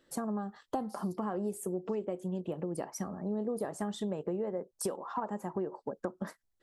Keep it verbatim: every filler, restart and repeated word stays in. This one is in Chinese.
像了吗？但很不好意思，我不会在今天点鹿角巷了，因为鹿角巷是每个月的九号它才会有活动。